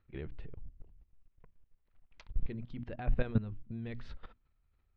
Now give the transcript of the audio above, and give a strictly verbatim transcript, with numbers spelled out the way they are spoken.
negative two. Going to keep the F M in the mix